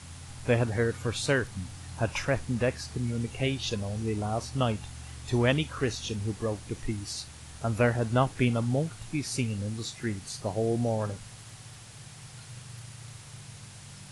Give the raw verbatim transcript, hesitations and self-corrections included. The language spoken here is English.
They had heard for certain, had threatened excommunication only last night to any Christian who broke the peace, and there had not been a monk to be seen in the streets the whole morning.